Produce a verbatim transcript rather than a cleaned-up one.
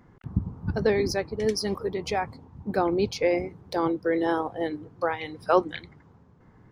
Other executives included Jack Galmiche, Don Brunel, and Brian Feldman.